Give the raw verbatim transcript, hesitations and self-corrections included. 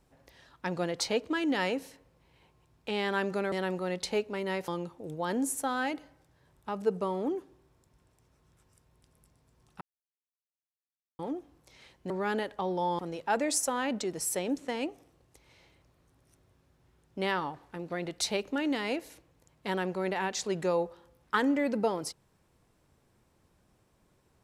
I'm going to take my knife and I'm going to, and I'm going to take my knife along one side of the bone, and run it along on the other side, do the same thing. Now I'm going to take my knife and I'm going to actually go under the bones.